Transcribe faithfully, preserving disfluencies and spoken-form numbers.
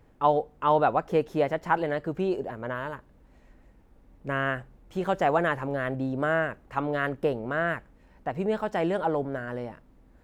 เอาเอาแบบว่าเคลียร์ชัดๆเลยนะคือพี่อึดอัดมานานแล้วล่ะนาพี่เข้าใจว่านาทำงานดีมากทำงานเก่งมากแต่พี่ไม่เข้าใจเรื่องอารมณ์นาเลยอะ